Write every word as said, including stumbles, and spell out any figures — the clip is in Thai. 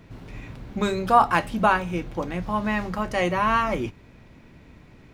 มึงก็อธิบายเหตุผลให้พ่อแม่มึงเข้าใจได้